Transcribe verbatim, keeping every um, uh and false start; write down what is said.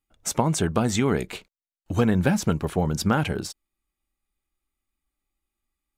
Sponsored by Zurich. When investment performance matters,